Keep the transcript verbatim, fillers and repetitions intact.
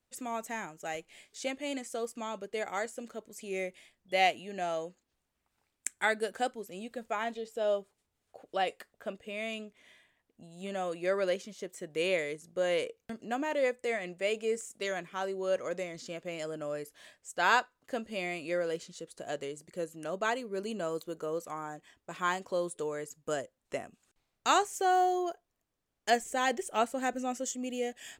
small towns. Like, Champaign is so small, but there are some couples here that, you know, are good couples, and you can find yourself like comparing, you know, your relationship to theirs. But no matter if they're in Vegas, they're in Hollywood, or they're in Champaign, Illinois, stop comparing your relationships to others, because nobody really knows what goes on behind closed doors but them. Also, aside, this also happens on social media,